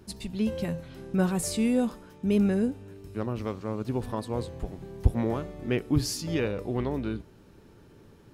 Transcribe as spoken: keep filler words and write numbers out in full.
Ce public me rassure, m'émeut. Évidemment, je vais voter pour Françoise pour, pour moi, mais aussi euh, au nom de